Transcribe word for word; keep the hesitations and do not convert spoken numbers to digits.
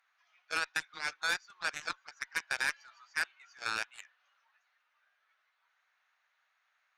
Durante la de su marido fue secretaria de Acción Social y Ciudadanía.